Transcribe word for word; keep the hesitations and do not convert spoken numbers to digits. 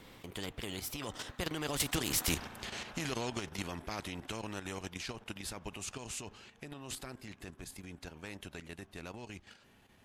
nel periodo estivo per numerosi turisti. Il rogo è divampato intorno alle ore diciotto di sabato scorso e nonostante il tempestivo intervento degli addetti ai lavori